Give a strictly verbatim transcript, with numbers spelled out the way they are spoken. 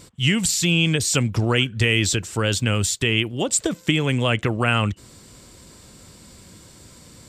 You've seen some great days at Fresno State. What's the feeling like around